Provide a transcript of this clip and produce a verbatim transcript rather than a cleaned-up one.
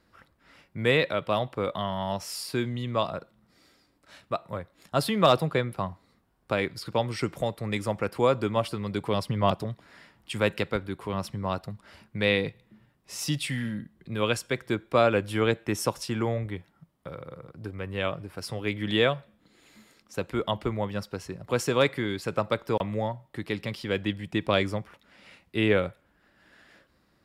Mais euh, par exemple, un semi-marathon... Bah ouais, un semi-marathon quand même, enfin... Parce que par exemple, je prends ton exemple à toi, demain je te demande de courir un semi-marathon, tu vas être capable de courir un semi-marathon. Mais si tu ne respectes pas la durée de tes sorties longues euh, de manière, de façon régulière, ça peut un peu moins bien se passer. Après, c'est vrai que ça t'impactera moins que quelqu'un qui va débuter, par exemple. Et euh,